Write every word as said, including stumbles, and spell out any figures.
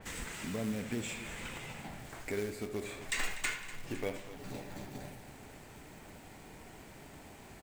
Банная печь, кажется, тут типа